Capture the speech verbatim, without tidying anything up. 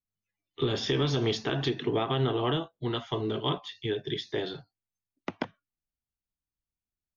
Les seves amistats hi trobaven alhora una font de goig i de tristesa.